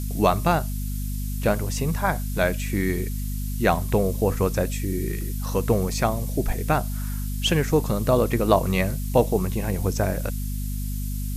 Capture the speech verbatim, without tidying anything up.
玩伴这样一种心态来去养动物，或者说再去和动物相互陪伴，甚至说可能到了这个老年，包括我们经常也会在